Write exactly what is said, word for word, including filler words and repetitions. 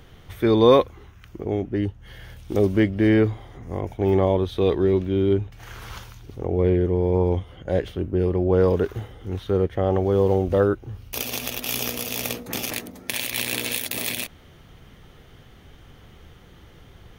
fill up. It won't be no big deal. I'll clean all this up real good. That way it'll actually be able to weld it instead of trying to weld on dirt.